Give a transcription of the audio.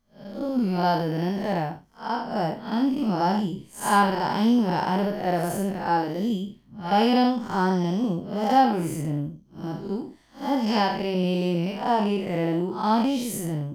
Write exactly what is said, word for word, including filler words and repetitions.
ಭೂವಿವಾದದ ನಂತರ ಅಂತಿಮವಾಗಿ ಸಾವಿರದ ಐನೂರ ಅರವತ್ತರ ವಸಂತಕಾಲದಲ್ಲಿ ಬೈರಮ್ ಖಾನ್ನನ್ನು ವಜಾಗೊಳಿಸಿದನು ಮತ್ತು ಹಜ್ ಯಾತ್ರೆಯ ಮೇಲೆ ಮೆಕ್ಕಾಗೆ ತೆರಳಲು ಆದೇಶಿಸಿದನು.